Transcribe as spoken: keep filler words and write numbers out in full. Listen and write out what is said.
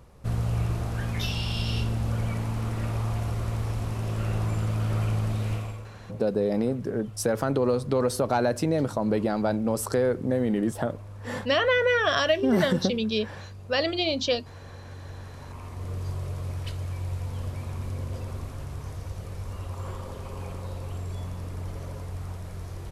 داده، یعنی صرفا درست و غلطی نمیخوام بگم و نسخه نمینویسم. نه نه نه آره میدونم چی میگی، ولی میدونین چه